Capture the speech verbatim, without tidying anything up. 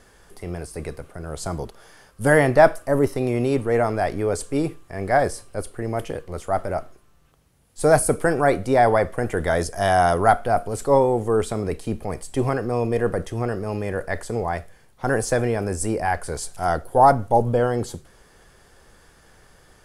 fifteen minutes to get the printer assembled. Very in-depth, everything you need right on that U S B. And guys, that's pretty much it. Let's wrap it up. So that's the PrintRite D I Y printer, guys, uh, wrapped up. Let's go over some of the key points. two hundred millimeter by two hundred millimeter X and Y, one hundred seventy on the Z axis, uh, quad bulb bearings.